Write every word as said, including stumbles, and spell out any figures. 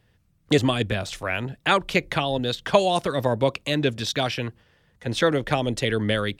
is my best friend, Outkick columnist, co-author of our book, End of Discussion, conservative commentator Mary